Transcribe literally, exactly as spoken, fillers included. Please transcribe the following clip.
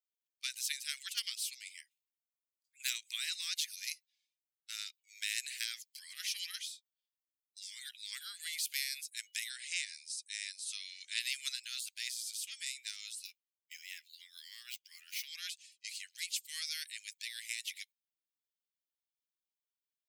But at the same time, we're talking about swimming here. Now, biologically, uh, men have broader shoulders, longer longer wingspans, and bigger hands. And so anyone that knows the basics of swimming knows that you know, you have longer arms, broader shoulders, you can reach farther, and with bigger hands, you can